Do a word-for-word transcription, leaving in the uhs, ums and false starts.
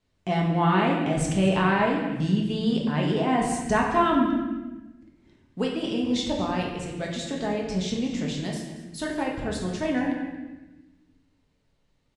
M Y S K I V V I E S dot com. Whitney English Tabai is a registered dietitian nutritionist, certified personal trainer,